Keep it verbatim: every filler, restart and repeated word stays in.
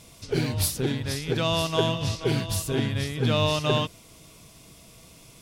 Hüseyin'e canan, Hüseyin'e canan.